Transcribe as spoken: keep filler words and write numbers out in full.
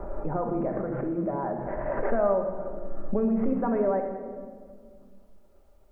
We hope we get proof for you guys. So when we see somebody like